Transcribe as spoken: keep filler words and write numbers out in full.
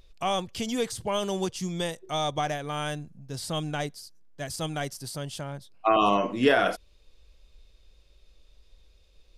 Um, can you expound on what you meant uh, by that line? The some nights that some nights the sun shines. Um, yeah.